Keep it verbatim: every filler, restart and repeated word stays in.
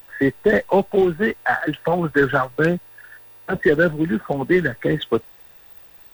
s'était opposé à Alphonse Desjardins quand il avait voulu fonder la Caisse